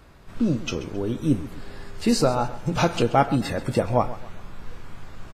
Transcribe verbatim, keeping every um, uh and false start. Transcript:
闭嘴为印。其实啊，你把嘴巴闭起来不讲话，